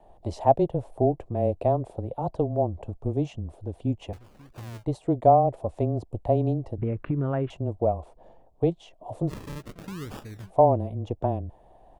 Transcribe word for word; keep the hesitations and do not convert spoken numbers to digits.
This habit of thought may account for the utter want of provision for the future, and the disregard for things pertaining to the accumulation of wealth, which often a foreigner in Japan